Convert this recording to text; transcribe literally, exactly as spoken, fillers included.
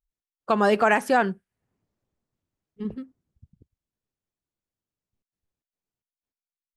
Como decoración. Ujú.